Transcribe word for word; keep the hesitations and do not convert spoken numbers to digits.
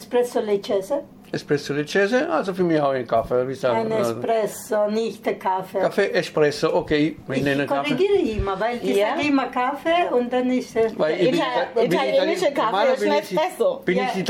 Espresso leccese? Espresso leccese, also für mich auch ein Kaffee. Wie sagen, ein Espresso, nicht Kaffee. Kaffee, Espresso, okay. Wir ich nennen korrigiere Kaffee. Immer, weil ich ja. sage immer Kaffee und dann ist es... Weil ich bin, italienische Kaffee ist ein Espresso. Bin ich, bin ja. ich